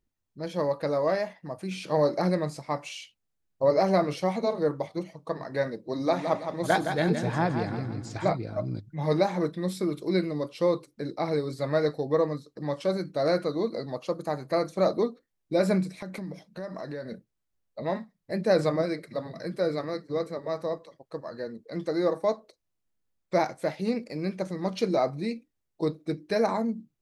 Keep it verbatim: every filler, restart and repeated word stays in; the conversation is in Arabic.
ماشي، هو كلوايح مفيش، هو الأهلي ما انسحبش. هو الأهلي مش هيحضر غير بحضور حكام أجانب، واللائحة بتنص لا ده بتقول. انسحاب يا عم، انسحاب لا، يا عم. ما هو اللائحة بتنص بتقول إن ماتشات الأهلي والزمالك وبيراميدز، الماتشات التلاتة دول، الماتشات بتاعت التلات فرق دول لازم تتحكم بحكام أجانب. تمام. أنت يا زمالك، لما أنت يا زمالك دلوقتي لما طلبت حكام أجانب، أنت ليه رفضت؟ ف- في حين إن أنت في الماتش اللي قبليه كنت بتلعن